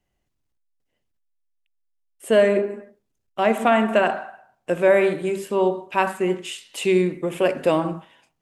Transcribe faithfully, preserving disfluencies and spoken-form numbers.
So I find that a very useful passage to reflect on.